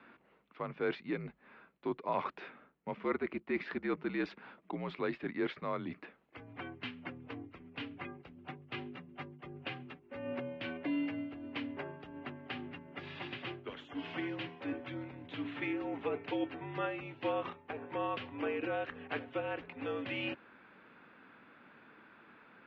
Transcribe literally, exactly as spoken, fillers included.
van vers een tot agt. Maar voordat ek die teksgedeelte lees, kom ons luister eers na 'n lied. Daar's soveel te doen, soveel wat op my wag. Ek maak my reg, ek werk nou die